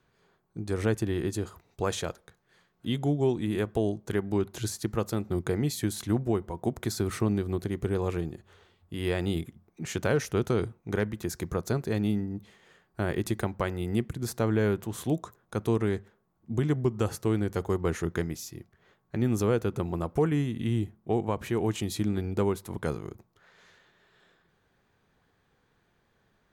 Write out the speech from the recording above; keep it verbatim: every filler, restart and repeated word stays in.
держателей этих площадок. И Google, и Apple требуют тридцатипроцентную комиссию с любой покупки, совершенной внутри приложения. И они считают, что это грабительский процент, и они, эти компании не предоставляют услуг, которые были бы достойны такой большой комиссии. Они называют это монополией и вообще очень сильно недовольство выказывают.